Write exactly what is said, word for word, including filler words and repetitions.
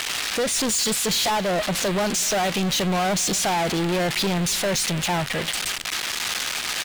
This was just a shadow of the once thriving Chamorro society Europeans first encountered.